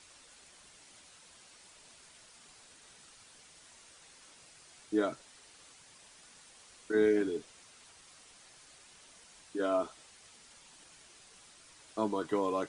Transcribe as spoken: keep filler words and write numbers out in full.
Yeah. Really? Yeah. Oh my god, I